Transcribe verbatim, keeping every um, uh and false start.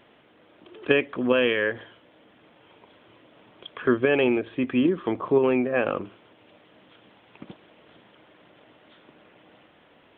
thick layer is preventing the C P U from cooling down.